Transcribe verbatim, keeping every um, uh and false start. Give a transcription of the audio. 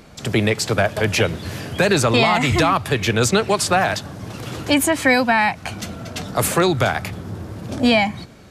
To be next to that pigeon. That is a yeah. la-di-da pigeon, isn't it? What's that? It's a frillback. A frillback? Yeah.